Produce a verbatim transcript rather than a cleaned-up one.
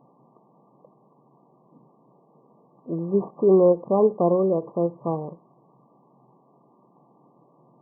Ввести на экран пароль от Wi-Fi.